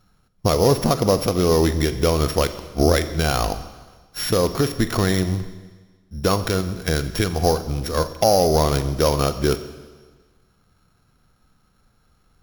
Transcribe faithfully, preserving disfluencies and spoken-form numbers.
All right, well, let's talk about something where we can get donuts like right now. So Krispy Kreme, Dunkin', and Tim Hortons are all running donut dis-